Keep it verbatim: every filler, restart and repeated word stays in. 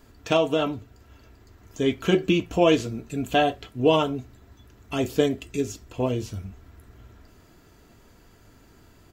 tell them they could be poison. In fact, one, I think, is poison.